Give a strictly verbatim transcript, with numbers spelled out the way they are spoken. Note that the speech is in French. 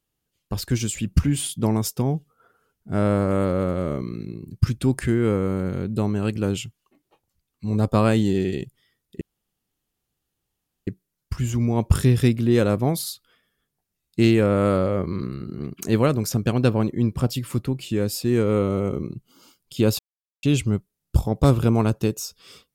parce que je suis plus dans l'instant euh, plutôt que euh, dans mes réglages. Mon appareil est, est, est plus ou moins pré-réglé à l'avance. Et, euh, et voilà, donc ça me permet d'avoir une, une pratique photo qui est assez... Euh, qui est assez... Je me prends pas vraiment la tête.